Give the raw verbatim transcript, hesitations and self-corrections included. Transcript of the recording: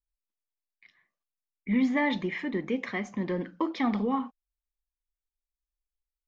L'usage des feux de détresse ne donne aucun droit.